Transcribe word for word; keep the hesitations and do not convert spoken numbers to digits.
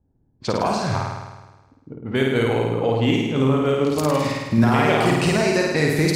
som også har... Hvem? Orgien, eller hvad? hvad, hvad, hvad Nej, Nej, kender I den øh,